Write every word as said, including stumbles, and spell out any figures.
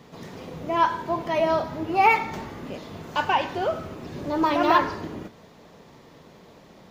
Nggak pun kayak bunyi. Apa itu? Namanya? Nama.